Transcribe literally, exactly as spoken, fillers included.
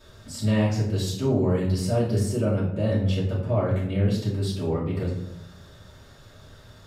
snacks at the store and decided to sit on a bench at the park nearest to the store because